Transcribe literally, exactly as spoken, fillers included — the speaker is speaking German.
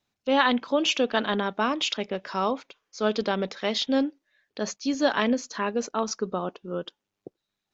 Wer ein Grundstück an einer Bahnstrecke kauft, sollte damit rechnen, dass diese eines Tages ausgebaut wird.